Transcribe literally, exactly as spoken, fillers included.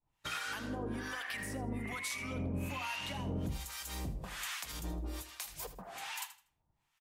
I know you're looking, tell me what you're looking for, I got it.